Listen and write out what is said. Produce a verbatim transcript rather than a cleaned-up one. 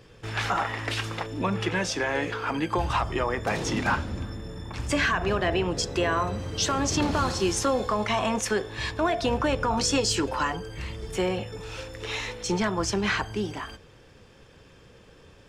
啊，阮今仔是来和你讲合约的代志啦。这合约内面有一条，双星报喜所有公开演出，拢会经过公司的授权，这真正无啥物合理啦。